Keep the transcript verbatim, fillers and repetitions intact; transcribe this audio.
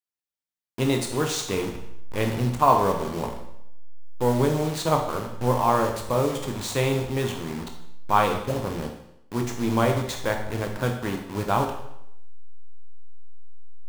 in its worst state, an intolerable one. For when we suffer or are exposed to the same miseries by a government which we might expect in a country without